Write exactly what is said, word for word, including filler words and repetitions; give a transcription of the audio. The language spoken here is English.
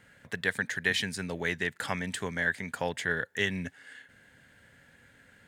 the different traditions and the way they've come into American culture in